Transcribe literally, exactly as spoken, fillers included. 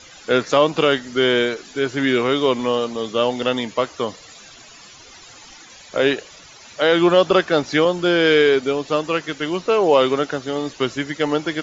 El soundtrack de, de ese videojuego no, nos da un gran impacto. ¿Hay, ¿hay alguna otra canción de, de un soundtrack que te gusta o alguna canción específicamente que